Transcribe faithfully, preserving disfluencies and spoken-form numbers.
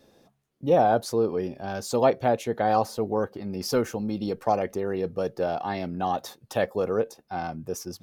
Yeah, absolutely. Uh, so, like Patrick, I also work in the social media product area, but uh, I am not tech literate. Um, this is